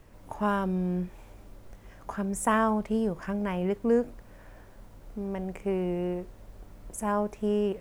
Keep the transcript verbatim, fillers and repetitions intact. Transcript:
ความความเศร้าที่อยู่ข้างในลึกๆมันคือเศร้าที่